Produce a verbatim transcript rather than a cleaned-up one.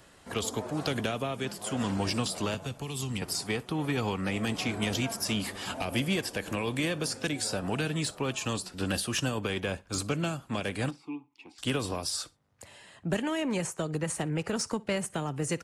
Mikroskopů tak dává vědcům možnost lépe porozumět světu v jeho nejmenších měřídcích a vyvíjet technologie, bez kterých se moderní společnost dnes už neobejde. Z Brna Marek Hensl, Český rozhlas. Brno je město, kde se mikroskopie stala vizitkou